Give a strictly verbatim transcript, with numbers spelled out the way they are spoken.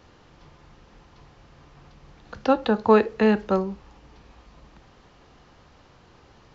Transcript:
кто такой эппл